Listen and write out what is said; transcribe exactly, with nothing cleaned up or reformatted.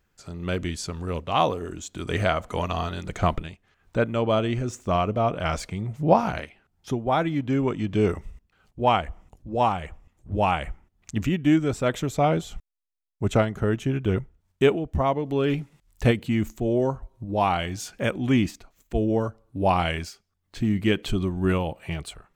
and maybe some real dollars do they have going on in the company that nobody has thought about asking why? So why do you do what you do? Why? Why? Why? If you do this exercise, which I encourage you to do, it will probably take you four whys, at least four whys, till you get to the real answer.